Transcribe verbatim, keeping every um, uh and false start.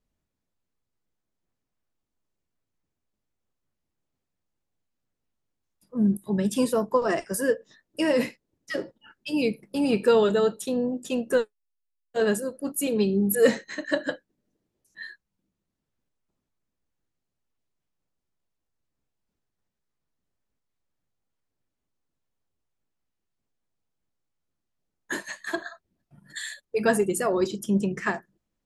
嗯，我没听说过哎，可是因为就英语英语歌我都听听歌，可是不记名字。没关系，等一下我会去听听看。